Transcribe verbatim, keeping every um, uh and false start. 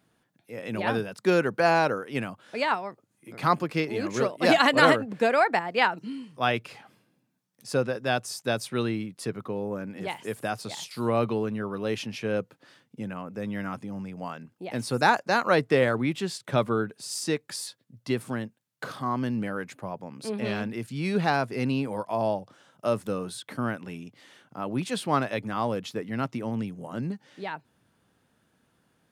You know, yeah. whether that's good or bad or, you know. Yeah, or complicated, you know, really, yeah, yeah not good or bad, yeah. Like, so that that's that's really typical, and if, yes. if that's a yes. struggle in your relationship, you know, then you're not the only one. Yes. And so that that right there, we just covered six different common marriage problems. Mm-hmm. And if you have any or all of those currently, uh, we just want to acknowledge that you're not the only one. Yeah.